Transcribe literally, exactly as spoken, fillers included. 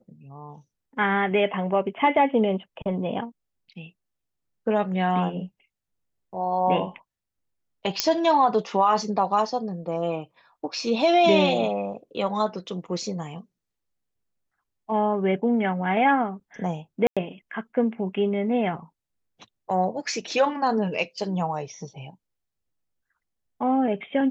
그렇군요. 아, 네, 방법이 찾아지면 좋겠네요. 네. 그러면, 네, 네, 어, 액션 영화도 좋아하신다고 하셨는데, 혹시 네. 해외 영화도 좀 보시나요? 어, 외국 영화요? 네. 네, 가끔 보기는 해요. 어, 혹시 기억나는 액션 영화 있으세요? 어, 액션